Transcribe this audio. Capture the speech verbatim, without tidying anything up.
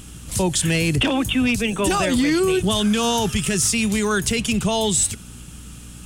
folks made. Don't you even go no, there you? with me. Well, no, because, see, we were taking calls... Th-